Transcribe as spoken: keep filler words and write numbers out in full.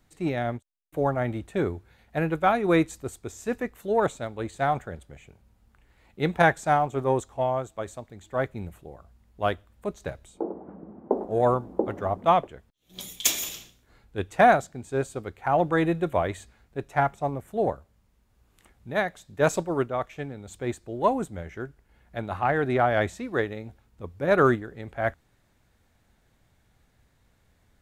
T M four ninety-two, and it evaluates the specific floor assembly sound transmission. Impact sounds are those caused by something striking the floor, like footsteps or a dropped object. The test consists of a calibrated device that taps on the floor. Next, decibel reduction in the space below is measured, and the higher the I I C rating, the better your impact.